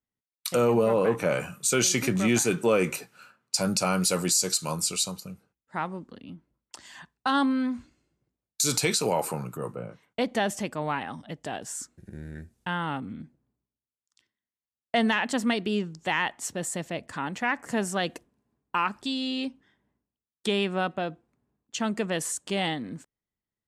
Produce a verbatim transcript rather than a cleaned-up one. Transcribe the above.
Oh, well, okay. So they she could use back. it like ten times every six months or something? Probably. Um, because it takes a while for them to grow back. It does take a while. It does. Mm. Um, and that just might be that specific contract because, like, Aki gave up a chunk of his skin